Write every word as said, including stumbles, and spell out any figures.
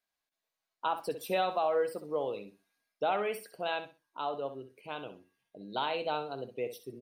After twelve hours of rowing, Darius climbed out of the canoe and lay down on the beach to